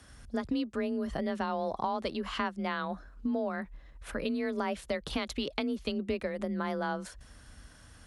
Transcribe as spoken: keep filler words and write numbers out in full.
Let me bring with an avowal all that you have now, more, for in your life there can't be anything bigger than my love.